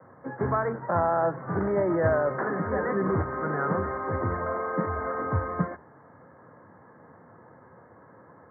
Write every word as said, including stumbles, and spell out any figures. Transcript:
Hey, buddy. Uh, give me a, uh, two mix for now.